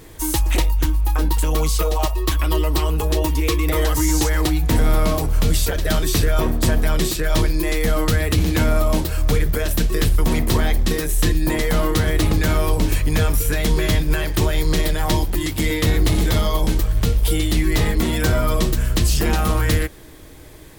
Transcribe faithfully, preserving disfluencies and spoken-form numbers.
Hey, until we show up, and all around the world, yeah, they know us. Everywhere we go, we shut down the show, shut down the show, and they already know. We're the best at this, but we practice, and they already know. You know what I'm saying, man? I ain't playing, man. I hope you can hear me, though. Can you hear me, though? Ciao.